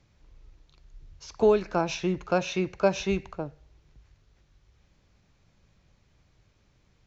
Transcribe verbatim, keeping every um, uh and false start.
сколько ошибка ошибка ошибка